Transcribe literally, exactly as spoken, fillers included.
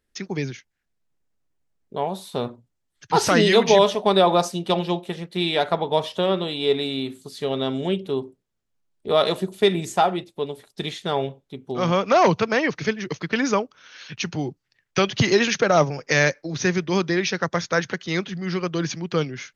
cinco vezes. Nossa. Tipo, Assim, saiu eu de. gosto quando é algo assim, que é um jogo que a gente acaba gostando e ele funciona muito. Eu, eu fico feliz, sabe? Tipo, eu não fico triste, não. Tipo, Aham. Não, eu também, eu fiquei feliz, eu fiquei felizão. Tipo, tanto que eles não esperavam. É, o servidor deles tinha capacidade pra quinhentos mil jogadores simultâneos.